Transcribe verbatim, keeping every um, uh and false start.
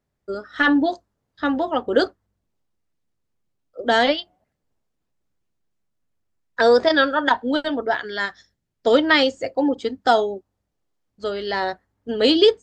từ Hamburg. Hamburg là của Đức. Đấy. Ừ, thế nó nó đọc nguyên một đoạn là tối nay sẽ có một chuyến tàu, rồi là mấy lít